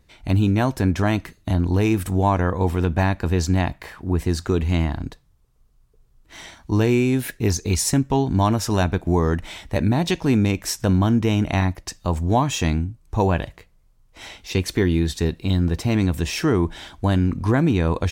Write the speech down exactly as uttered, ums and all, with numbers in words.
And he knelt and drank and laved water over the back of his neck with his good hand. Lave is a simple monosyllabic word that magically makes the mundane act of washing poetic. Shakespeare used it in The Taming of the Shrew when Gremio